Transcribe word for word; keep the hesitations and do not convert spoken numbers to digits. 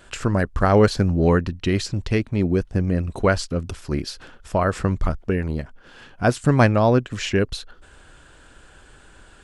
For my prowess in war did Jason take me with him in quest of the fleece, far from Pathbernia. As for my knowledge of ships,